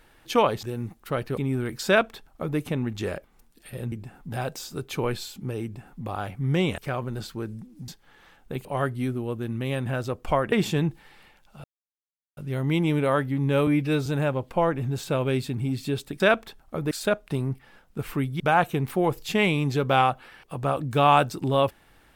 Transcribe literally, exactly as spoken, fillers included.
choice. Then try to either accept or they can reject. And that's the choice made by man. Calvinists would they argue that, well, then man has a part in salvation. Uh, the Arminian would argue, no, he doesn't have a part in his salvation. He's just accept or they accepting the free back and forth change about, about God's love.